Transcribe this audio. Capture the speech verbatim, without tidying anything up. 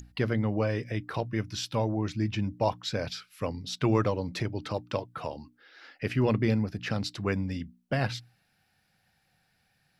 giving away a copy of the Star Wars Legion box set from store dot on tabletop dot com. If you want to be in with a chance to win the best